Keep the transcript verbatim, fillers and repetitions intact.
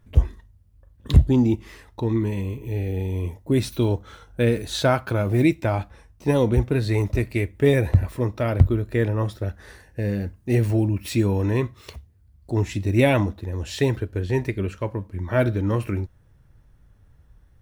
Quindi, come eh, questo è sacra verità, teniamo ben presente che per affrontare quello che è la nostra eh, evoluzione, consideriamo, teniamo sempre presente che lo scopo primario del nostro